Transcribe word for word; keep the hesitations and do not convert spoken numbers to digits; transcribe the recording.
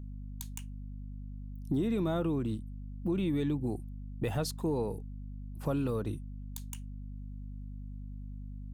Nyiri marori ɓuri welugo ɓe hasko follore.